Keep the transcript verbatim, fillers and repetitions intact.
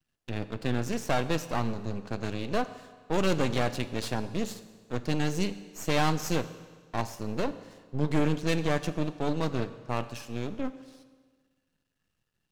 e, ötenazi serbest anladığım kadarıyla orada gerçekleşen bir ötenazi seansı aslında. Bu görüntülerin gerçek olup olmadığı tartışılıyordu.